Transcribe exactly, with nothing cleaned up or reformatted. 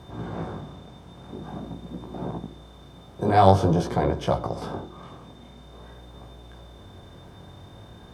And Allison just kind of chuckled.